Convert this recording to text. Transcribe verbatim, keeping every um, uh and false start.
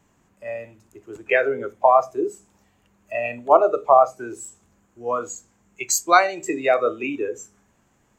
and it was a gathering of pastors, and one of the pastors was explaining to the other leaders